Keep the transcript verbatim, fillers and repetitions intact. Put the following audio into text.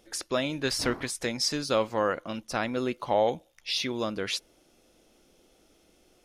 Explain the circumstances of our untimely call. She will understand.